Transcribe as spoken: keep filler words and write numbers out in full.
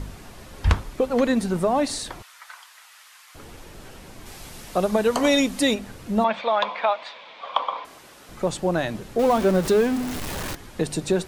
Put the wood into the vise. And I've made a really deep knife line cut across one end. All I'm going to do is to just